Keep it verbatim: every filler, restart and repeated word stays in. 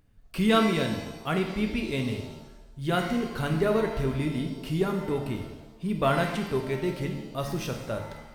खियामियन आणि पीपीएने यातील खांद्यावर ठेवलेली खियाम टोके ही बाणाची टोके देखील असू शकतात.